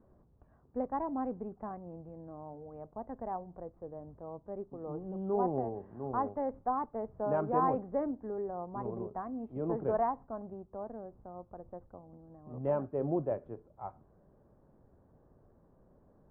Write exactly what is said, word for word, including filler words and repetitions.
Plecarea Marii Britanii din U E poate crea un precedent periculos? Nu, poate nu. Alte state să ia temut. exemplul Marii nu, Britanii și să-și dorească în viitor să părăsească Uniunea Europeană? Ne-am temut de acest act.